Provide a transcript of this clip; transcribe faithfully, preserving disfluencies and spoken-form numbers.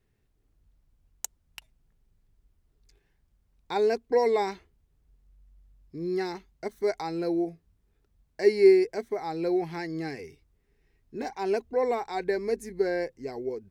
Alẽkplɔla nya eƒe alẽwo eye eƒe alẽwo hã nyae. Ne alẽkplɔla aɖe medi be yeawɔ